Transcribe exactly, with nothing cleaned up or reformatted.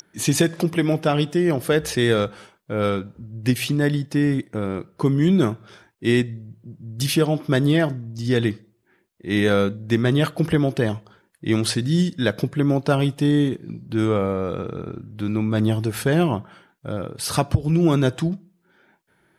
C'est cette complémentarité, en fait, c'est euh, euh, des finalités euh, communes et différentes manières d'y aller, et euh, des manières complémentaires. Et on s'est dit, la complémentarité de euh, de nos manières de faire euh, sera pour nous un atout,